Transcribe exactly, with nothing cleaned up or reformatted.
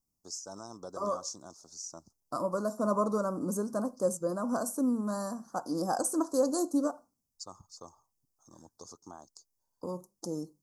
في السنة بدل مية اه وعشرين ألف في السنة. اه بقول لك، فانا برضو انا ما زلت انا الكسبانه، وهقسم آه، ح- يعني هقسم احتياجاتي بقى. صح صح، أنا متفق معاك. اوكي.